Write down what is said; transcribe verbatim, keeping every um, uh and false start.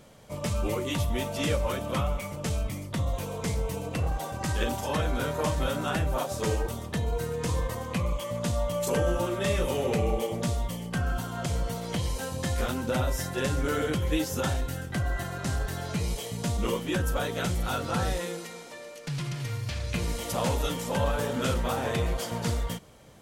wo ich mit dir heut war. Denn Träume kommen einfach so. Tonero, kann das denn möglich sein? Nur wir zwei ganz allein, tausend Träume weit.